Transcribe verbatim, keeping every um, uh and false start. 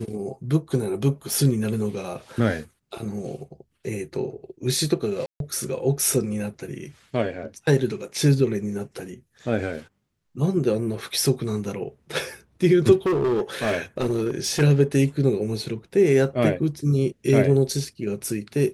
のブックならブックスになるのが、はい。あの、えっと、牛とかがオックスがオクスになったり、はいはい。チャイルドがチルドレンになったり、はいはい。なんであんな不規則なんだろうっていうところをはい。あの調べていくのが面白くて、やっていくはい。うちに英はい。語の知識がついて、